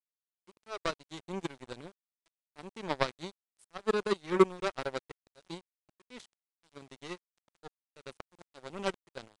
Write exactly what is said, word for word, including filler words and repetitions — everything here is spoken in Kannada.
ಹೈದರಾಬಾದಿಗೆ ಹಿಂದಿರುಗಿದನು. ಅಂತಿಮವಾಗಿ ಸಾವಿರದ ಏಳುನೂರ ಅರವತ್ತೆಂಟರಲ್ಲಿ ಬ್ರಿಟಿಷ್ ಯೊಂದಿಗೆ ಒಪ್ಪಂದದ ಸಂಧಾನವನ್ನು ನಡೆಸಿದನು.